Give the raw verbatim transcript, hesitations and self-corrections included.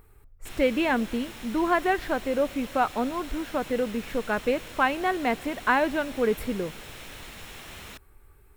স্টেডিয়ামটি দু হাজার সতেরো ফিফা অনূর্ধ্ব সতেরো বিশ্বকাপের ফাইনাল ম্যাচের আয়োজন করেছিল।